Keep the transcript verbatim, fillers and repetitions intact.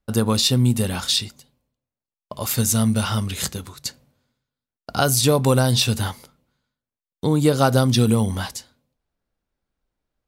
زده باشه می درخشید. حافظم به هم ریخته بود. از جا بلند شدم. اون یه قدم جلو اومد.